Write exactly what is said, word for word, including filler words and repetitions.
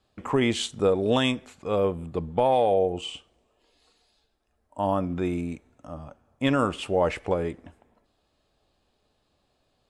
Increase the length of the balls on the uh, inner swash plate.